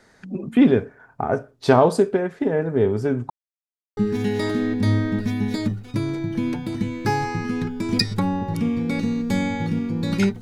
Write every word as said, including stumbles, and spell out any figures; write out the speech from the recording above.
Filha, ah, tchau C P F L, velho. Você